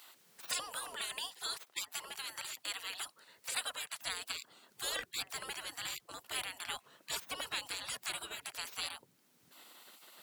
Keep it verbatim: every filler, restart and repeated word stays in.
జింబాబ్వేలోని పద్దెనిమిది వందల ఇరవైలో తిరుగుబాటు తాగా పోల్ పద్దెనిమిది వందల ముప్పై రెండులో పశ్చిమ బెంగాల్లో తిరుగుబాటు చేశారు.